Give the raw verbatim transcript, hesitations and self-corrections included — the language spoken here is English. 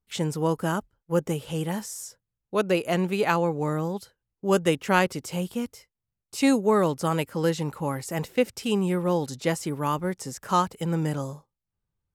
Actions woke up, would they hate us? Would they envy our world? Would they try to take it? Two worlds on a collision course, and fifteen-year-old Jesse Roberts is caught in the middle.